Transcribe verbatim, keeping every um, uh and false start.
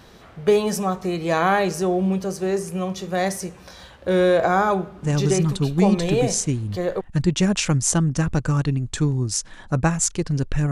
bens materiais ou muitas vezes não tivesse Uh, ah, o there was not a weed to be seen, and to judge from some dapper gardening tools, a basket and a pair